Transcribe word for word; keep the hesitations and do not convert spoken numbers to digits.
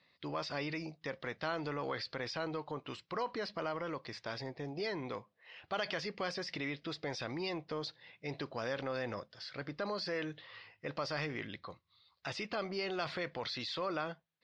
tú vas a ir interpretándolo o expresando con tus propias palabras lo que estás entendiendo, para que así puedas escribir tus pensamientos en tu cuaderno de notas. Repitamos el, el pasaje bíblico. Así también la fe por sí sola